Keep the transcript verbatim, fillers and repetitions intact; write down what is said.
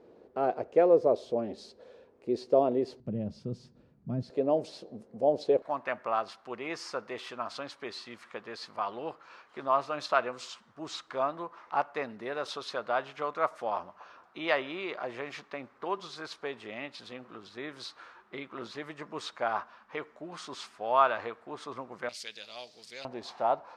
aquelas ações que estão ali expressas, mas que não vão ser contempladas por essa destinação específica desse valor, que nós não estaremos buscando atender a sociedade de outra forma. E aí a gente tem todos os expedientes, inclusive, inclusive de buscar recursos fora, recursos no governo federal, governo do Estado,